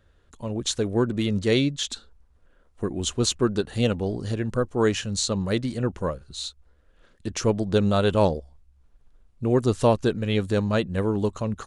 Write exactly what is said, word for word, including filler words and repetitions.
on which they were to be engaged, for it was whispered that Hannibal had in preparation some mighty enterprise. It troubled them not at all, nor the thought that many of them might never look on